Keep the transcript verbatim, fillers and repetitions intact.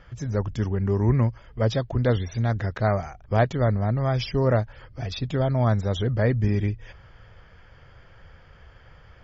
Tidza kuti rwendo runo vachakunda zvisina gakava. Vati vanhu vanovashora vachiti vanowanza zvebhaibheri.